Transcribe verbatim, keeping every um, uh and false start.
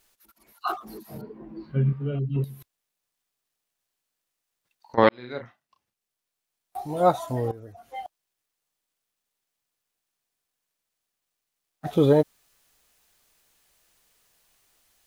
¿Cuál líder? Máximo, velho. Quantos anos?